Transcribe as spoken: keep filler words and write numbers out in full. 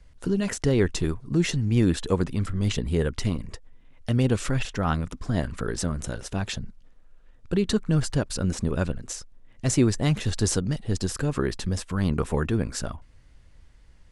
For the next day or two, Lucian mused over the information he had obtained, and made a fresh drawing of the plan for his own satisfaction. But he took no steps on this new evidence, as he was anxious to submit his discoveries to Miss Vrain before doing so.